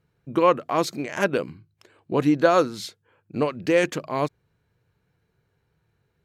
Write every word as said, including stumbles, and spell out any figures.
God asking Adam what he does not dare to ask